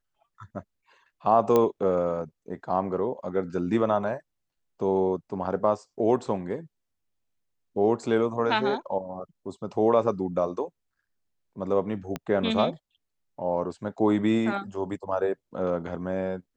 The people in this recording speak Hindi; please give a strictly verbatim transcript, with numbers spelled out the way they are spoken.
हाँ तो अ, एक काम करो, अगर जल्दी बनाना है तो तुम्हारे पास ओट्स होंगे। ओट्स ले लो थोड़े हाँ से, हाँ। और उसमें थोड़ा सा दूध डाल दो, मतलब अपनी भूख के हम्म हम्म। अनुसार। और उसमें कोई भी, हाँ जो भी तुम्हारे अ, घर में